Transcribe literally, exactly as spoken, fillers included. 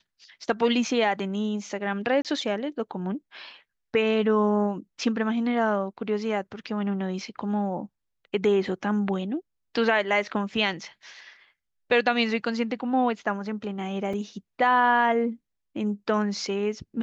Esta publicidad en Instagram, redes sociales, lo común, pero siempre me ha generado curiosidad porque, bueno, uno dice como de eso tan bueno, tú sabes, la desconfianza, pero también soy consciente como estamos en plena era digital, entonces